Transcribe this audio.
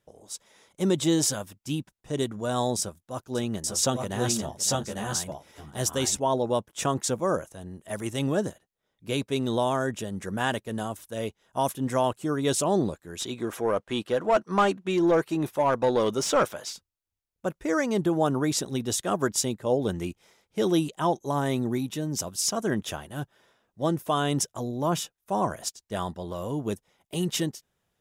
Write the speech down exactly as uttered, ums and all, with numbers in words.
Images of deep-pitted wells of buckling and sunken asphalt, sunken asphalt as they swallow up chunks of earth and everything with it. Gaping large and dramatic enough, they often draw curious onlookers eager for a peek at what might be lurking far below the surface. But peering into one recently discovered sinkhole in the hilly outlying regions of southern China, one finds a lush forest down below with ancient